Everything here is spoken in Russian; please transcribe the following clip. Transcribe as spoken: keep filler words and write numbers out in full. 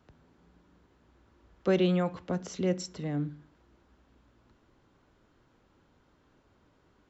паренек под следствием